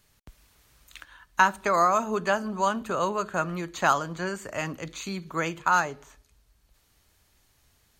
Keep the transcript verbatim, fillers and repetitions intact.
After all, who doesn't want to overcome new challenges and achieve great heights?